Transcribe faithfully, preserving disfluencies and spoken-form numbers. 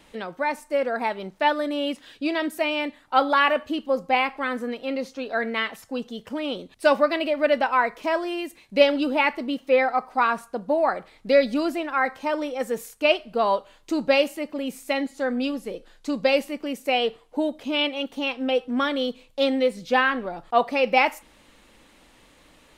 arrested or having felonies. You know what I'm saying? A lot of people's backgrounds in the industry are not squeaky clean. So if we're going to get rid of the R. Kellys, then you have to be fair across the board. They're using R. Kelly as a scapegoat to basically censor music, to basically say who can and can't make money in this genre. Okay, that's